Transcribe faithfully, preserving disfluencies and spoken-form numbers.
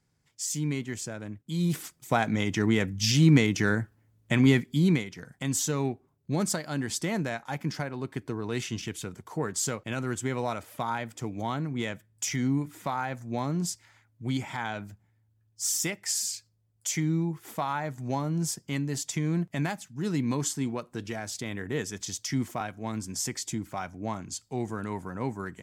C major seven, E flat major, we have G major, and we have E major. And so once I understand that, I can try to look at the relationships of the chords. So in other words, we have a lot of five to one. We have two, five, ones. We have six, two, five, ones in this tune. And that's really mostly what the jazz standard is. It's just two, five, ones and six, two, five, ones over and over and over again.